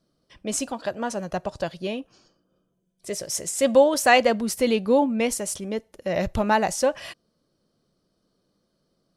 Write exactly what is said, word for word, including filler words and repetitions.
Mais si concrètement, ça ne t'apporte rien, c'est ça. C'est, c'est beau, ça aide à booster l'ego, mais ça se limite euh, pas mal à ça.